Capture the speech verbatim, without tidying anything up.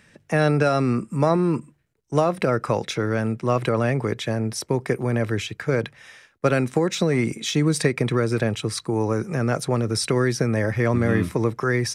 And um, Mom loved our culture and loved our language and spoke it whenever she could. But unfortunately, she was taken to residential school, and that's one of the stories in there, Hail Mary, mm-hmm. full of grace.